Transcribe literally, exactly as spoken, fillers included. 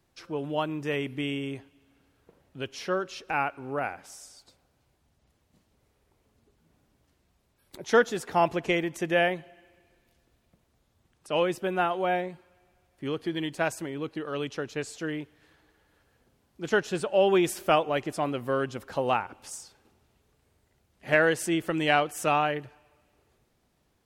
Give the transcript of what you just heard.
will one day be the church at rest. Church is complicated today. It's always been that way. If you look through the New Testament, you look through early church history, the church has always felt like it's on the verge of collapse. Heresy from the outside,